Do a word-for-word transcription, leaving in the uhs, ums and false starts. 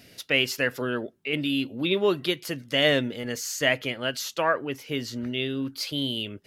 space there for Indy. We will get to them in a second. Let's start with his new team.